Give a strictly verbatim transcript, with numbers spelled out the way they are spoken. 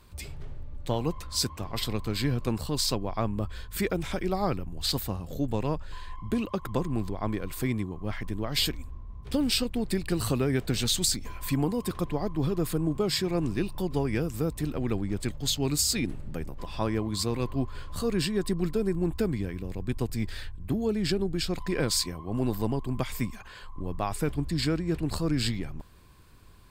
طالت ستة عشرة جهة خاصة وعامة في أنحاء العالم وصفها خبراء بالأكبر منذ عام ألفين وواحد وعشرين. تنشط تلك الخلايا التجسسية في مناطق تعد هدفا مباشرا للقضايا ذات الأولوية القصوى للصين. بين الضحايا وزارات خارجية بلدان منتمية إلى رابطة دول جنوب شرق آسيا ومنظمات بحثية وبعثات تجارية خارجية.